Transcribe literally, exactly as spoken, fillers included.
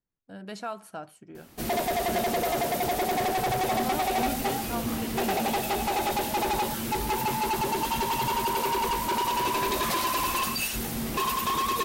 beş altı saat sürüyor pratik olarak. Ama onu bile tahammül edemiyorum.